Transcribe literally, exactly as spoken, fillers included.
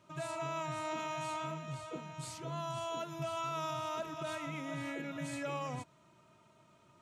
درم شالlar beyirmiyor